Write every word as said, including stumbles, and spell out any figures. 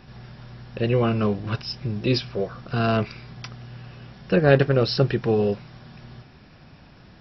and you want to know what's these for. Um, I think I definitely know some people